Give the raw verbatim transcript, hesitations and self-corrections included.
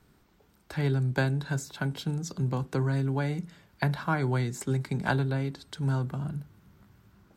Tailem Bend has junctions on both the railway and highways linking Adelaide to Melbourne.